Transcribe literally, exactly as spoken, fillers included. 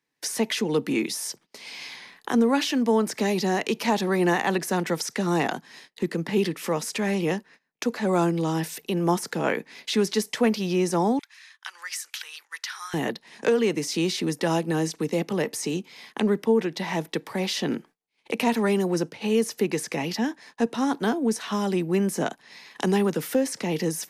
sexual abuse. And the Russian-born skater Ekaterina Alexandrovskaya, who competed for Australia, took her own life in Moscow. She was just twenty years old and recently retired. Earlier this year, she was diagnosed with epilepsy and reported to have depression. Ekaterina was a pairs figure skater. Her partner was Harley Windsor, and they were the first skaters